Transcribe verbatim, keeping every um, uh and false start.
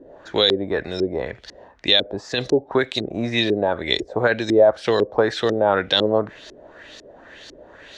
way to get into the game. The app is simple, quick, and easy to navigate, so head to the App Store or Play Store now to download